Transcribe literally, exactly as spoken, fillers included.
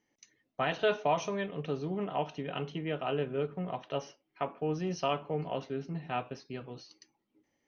Weitere Forschungen untersuchen auch die antivirale Wirkung auf das Kaposi-Sarkom auslösende Herpesvirus.